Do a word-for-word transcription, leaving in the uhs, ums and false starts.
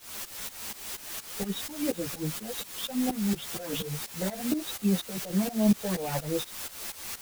Les fulles adultes són molt lustroses, verdes i estretament lanceolades.